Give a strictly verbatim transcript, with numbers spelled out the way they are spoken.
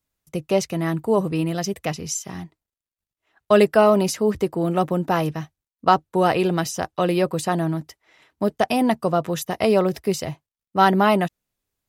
keskenään kuohuviinilasit käsissään. Oli kaunis huhtikuun lopun päivä. Vappua ilmassa oli joku sanonut, mutta ennakkovapusta ei ollut kyse, vaan mainos